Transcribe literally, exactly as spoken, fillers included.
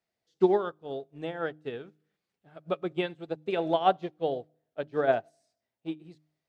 historical narrative, uh, but begins with a theological address. He, he's